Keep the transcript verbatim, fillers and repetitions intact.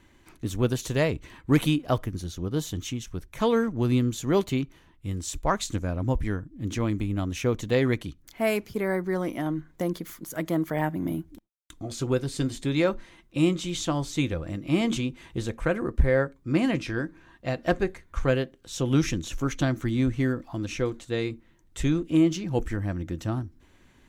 is with us today. Ricky Elkins is with us, and she's with Keller Williams Realty in Sparks, Nevada. I hope you're enjoying being on the show today, Ricky. Hey, Peter, I really am. Thank you for, again for having me. Also with us in the studio, Angie Salcido. And Angie is a credit repair manager at Epic Credit Solutions. First time for you here on the show today, too, Angie. Hope you're having a good time.